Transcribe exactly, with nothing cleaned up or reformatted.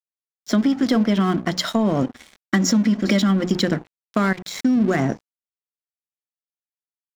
Some people don't get on at all, and some people get on with each other far too well.